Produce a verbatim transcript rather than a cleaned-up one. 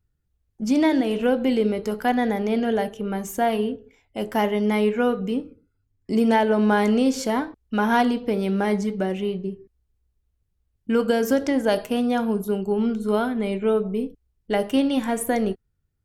Jina Nairobi limetokana na neno la Kimasai Ekare Nairobi linalomaanisha mahali penye maji baridi. Lugha zote za Kenya huzungumzwa Nairobi, lakini hasa ni